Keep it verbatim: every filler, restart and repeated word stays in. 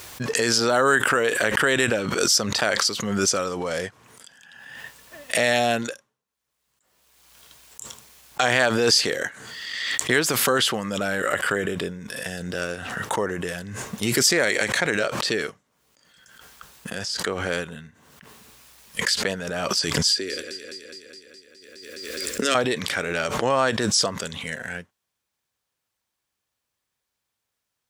is I, recre- I created a, some text. Let's move this out of the way. And I have this here. Here's the first one that I, I created and, and uh, recorded in. You can see I, I cut it up too. Let's go ahead and expand that out so you can see it. No, I didn't cut it up. Well, I did something here. I